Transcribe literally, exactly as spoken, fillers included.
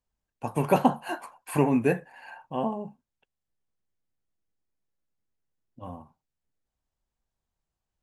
바꿀까? 부러운데? 어, 어,